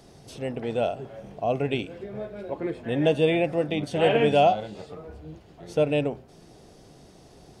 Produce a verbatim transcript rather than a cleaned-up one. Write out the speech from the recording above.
incident మీద already నిన్న జరిగినటువంటి ఇన్సిడెంట్ మీద సార్ నేను